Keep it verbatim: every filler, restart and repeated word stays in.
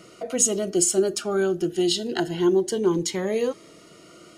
He represented the senatorial division of Hamilton, Ontario.